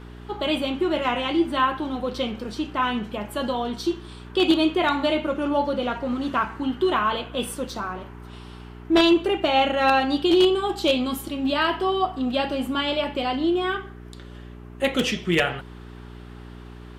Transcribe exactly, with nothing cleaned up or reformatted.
Per esempio verrà realizzato un nuovo centro città in Piazza Dolci che diventerà un vero e proprio luogo della comunità culturale e sociale. Mentre per Nichelino c'è il nostro inviato, inviato Ismaele, a te la linea. Eccoci qui, Anna.